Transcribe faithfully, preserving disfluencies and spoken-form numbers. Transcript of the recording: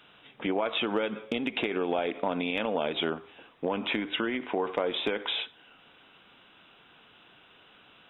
If you watch the red indicator light on the analyzer, one, two, three, four, five, six,